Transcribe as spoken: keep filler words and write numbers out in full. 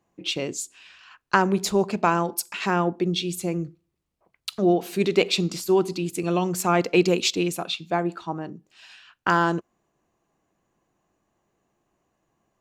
coaches, and we talk about how binge eating or food addiction, disordered eating alongside A D H D is actually very common. And